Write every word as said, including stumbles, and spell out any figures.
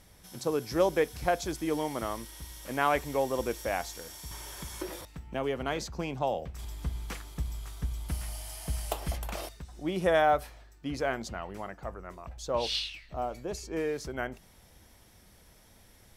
until the drill bit catches the aluminum, and now I can go a little bit faster. Now we have a nice clean hole. We have these ends now. We want to cover them up. So uh, this is an end.